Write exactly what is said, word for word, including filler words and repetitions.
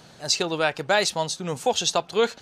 En schilderwerken Bijsmans doen een forse stap terug